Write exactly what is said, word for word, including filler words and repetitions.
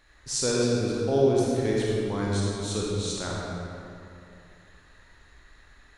says it is always the case with minds of a certain stamp.